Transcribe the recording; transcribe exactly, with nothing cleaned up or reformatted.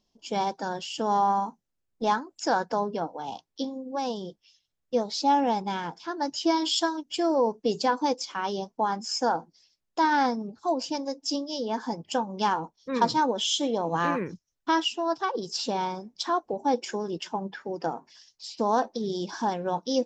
觉得说两者都有诶，因为有些人啊，他们天生就比较会察言观色，但后天的经验也很重要。好嗯像我室友啊，嗯他说他以前超不会处理冲突的，所以很容易